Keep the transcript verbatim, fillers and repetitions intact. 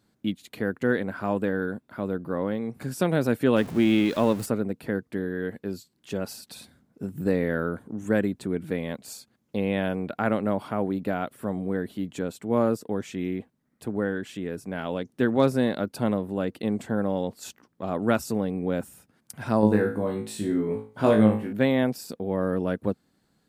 each character and how they're how they're growing. Because sometimes I feel like we all of a sudden the character is just there, ready to advance, and I don't know how we got from where he just was or she to where she is now. Like there wasn't a ton of like internal uh, wrestling with how they're going to how they're going to advance or like what